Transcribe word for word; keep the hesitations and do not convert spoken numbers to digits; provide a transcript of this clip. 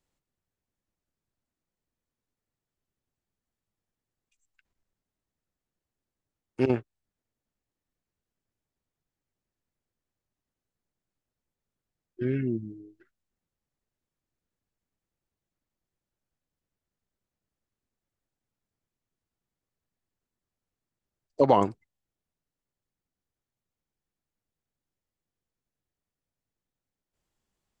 مم. مم. طبعا.